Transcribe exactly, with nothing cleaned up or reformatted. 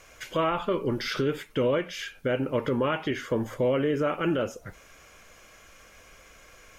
Sprache und Schrift Deutsch werden automatisch vom Vorleser anders akzeptiert.